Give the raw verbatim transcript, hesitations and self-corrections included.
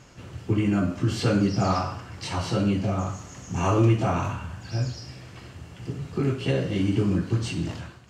우리는 불성이다, 자성이다, 마음이다 그렇게 이름을 붙입니다.